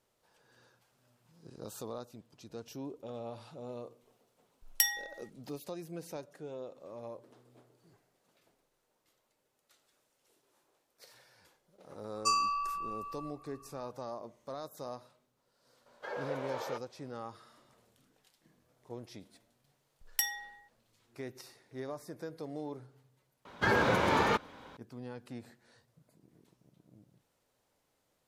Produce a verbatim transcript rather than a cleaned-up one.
Ja sa vrátim k počítaču. Dostali sme sa k... k tomu, keď sa tá práca Nehemiáša začína končiť. Keď je vlastne tento múr, je tu nejakých